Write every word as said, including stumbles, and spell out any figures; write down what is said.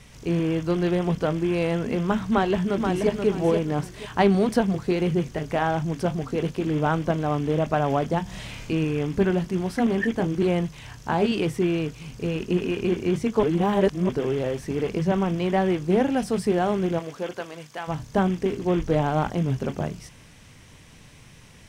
Eh, donde vemos también eh, más malas noticias que buenas. Hay muchas mujeres destacadas, muchas mujeres que levantan la bandera paraguaya, eh, pero lastimosamente también hay ese eh, eh, ese collar, no te voy a decir, esa manera de ver la sociedad donde la mujer también está bastante golpeada en nuestro país.